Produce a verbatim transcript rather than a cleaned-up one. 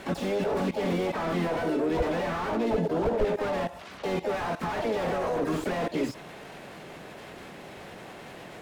चीज उनके लिए काफी ज्यादा जरूरी है। मेरे हाथ में ये दो पेपर है, एक तो है अथॉरिटी लेटर और दूसरा है चीज